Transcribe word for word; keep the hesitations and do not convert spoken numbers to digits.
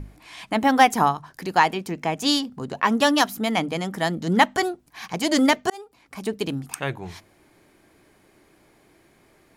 남편과 저 그리고 아들 둘까지 모두 안경이 없으면 안 되는 그런 눈 나쁜 아주 눈 나쁜 가족들입니다. 아이고.